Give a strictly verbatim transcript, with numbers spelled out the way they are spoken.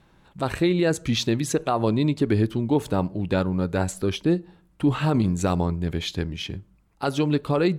و خیلی از پیشنویس قوانینی که بهتون گفتم او در اونا دست داشته تو همین زمان نوشته میشه. از جمله کارهای